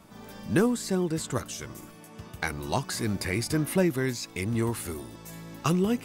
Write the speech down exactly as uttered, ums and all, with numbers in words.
No cell destruction, and locks in taste and flavors in your food. Unlike